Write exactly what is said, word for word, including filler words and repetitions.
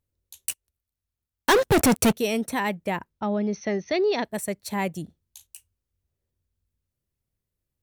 An fatattaki 'yan ta'adda a wani sansani a ƙasar Chadi.